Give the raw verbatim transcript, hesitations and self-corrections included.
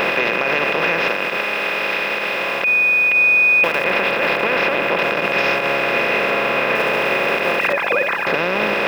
eh, la de autogesta. Bueno, essas três coisas são importantes. Então,